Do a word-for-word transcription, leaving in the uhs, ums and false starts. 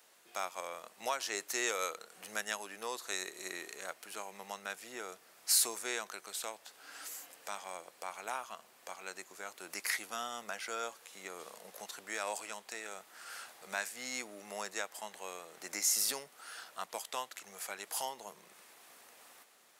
Par, euh, moi, j'ai été, euh, d'une manière ou d'une autre, et, et, et à plusieurs moments de ma vie, euh, sauvé en quelque sorte par, euh, par l'art, par la découverte d'écrivains majeurs qui euh, ont contribué à orienter euh, ma vie ou m'ont aidé à prendre euh, des décisions importantes qu'il me fallait prendre.